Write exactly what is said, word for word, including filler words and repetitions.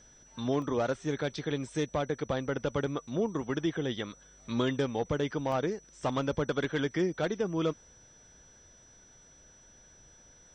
மூன்று அரசியல் கட்சிகளின் செயற்பாட்டுக்கு பயன்படுத்தப்படும் மூன்று விடுதிகளையும் மீண்டும் ஒப்படைக்குமாறு சம்பந்தப்பட்டவர்களுக்கு கடிதம் மூலம்